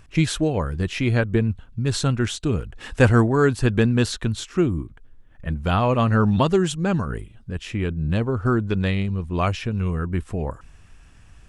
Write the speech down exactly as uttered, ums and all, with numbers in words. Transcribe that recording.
She swore that she had been misunderstood, that her words had been misconstrued, and vowed on her mother's memory that she had never heard the name of Lacheneur before.